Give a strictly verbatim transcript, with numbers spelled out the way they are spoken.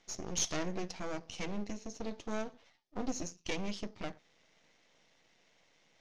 und Steinbildhauer kennen dieses Ritual und es ist gängige Praxis.